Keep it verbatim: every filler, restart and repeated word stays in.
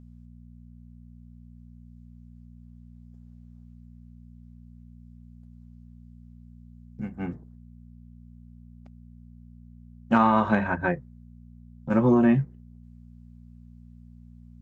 うんうん。ああ、はいはいはい。なるほどね。